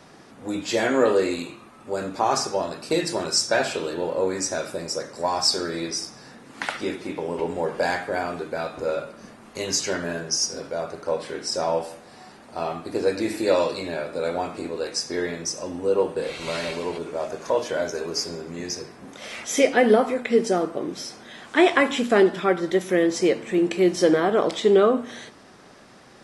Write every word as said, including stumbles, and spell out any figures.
we generally, when possible, and the kids one especially, will always have things like glossaries, give people a little more background about the instruments, about the culture itself, um, because I do feel, you know, that I want people to experience a little bit, learn a little bit about the culture as they listen to the music. See, I love your kids' albums. I actually find it hard to differentiate between kids and adults, you know.